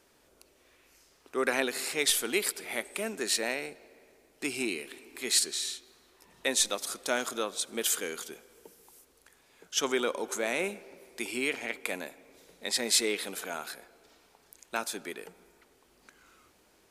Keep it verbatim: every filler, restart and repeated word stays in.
Door de Heilige Geest verlicht herkenden zij de Heer, Christus. En ze dat getuigen dat met vreugde. Zo willen ook wij de Heer herkennen en zijn zegen vragen. Laten we bidden.